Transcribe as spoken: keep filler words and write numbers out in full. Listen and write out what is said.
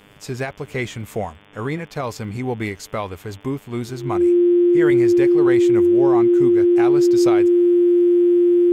It's his application form. Irina tells him he will be expelled if his booth loses money. Hearing his declaration of war on Kuga, Alice decides